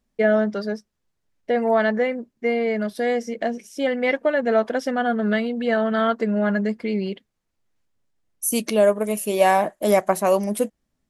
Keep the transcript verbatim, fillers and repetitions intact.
Entonces, tengo ganas de, de no sé, si, si el miércoles de la otra semana no me han enviado nada, tengo ganas de escribir. Sí, claro, porque es que ya, ya ha pasado mucho